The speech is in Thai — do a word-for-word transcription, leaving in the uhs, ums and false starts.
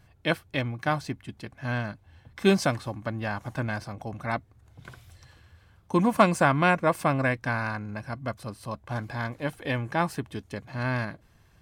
เอฟ เอ็ม เก้าสิบจุดเจ็ดห้า คลื่นสังสมปัญญาพัฒนาสังคมครับคุณผู้ฟังสามารถรับฟังรายการนะครับแบบสดๆผ่านทาง เอฟ เอ็ม เก้าสิบจุดเจ็ดห้า